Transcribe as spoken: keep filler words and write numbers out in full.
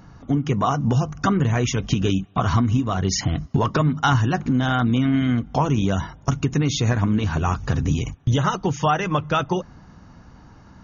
उनके बाद बहुत कम रिहाइश रखी गई और हम ही वारिस हैं। वकम अहलकना मिन क़रिया, और कितने शहर हमने हलाक कर दिए। यहाँ कुफ्फारे मक्का को